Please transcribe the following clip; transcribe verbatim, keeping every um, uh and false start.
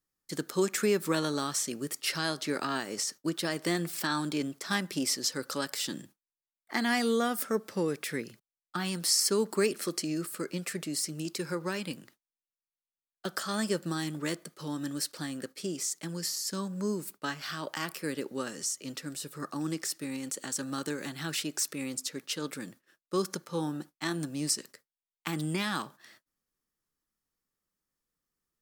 to the poetry of Rella Lassie with Child Your Eyes, which I then found in Timepieces, her collection. And I love her poetry. I am so grateful to you for introducing me to her writing. A colleague of mine read the poem and was playing the piece and was so moved by how accurate it was in terms of her own experience as a mother and how she experienced her children, both the poem and the music. And now,